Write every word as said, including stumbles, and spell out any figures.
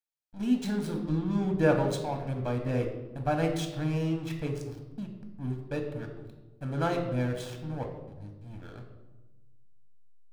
Legions of blue devils haunted him by day, and by night strange faces peeped through his bed curtains, and the nightmares snorted in his ear.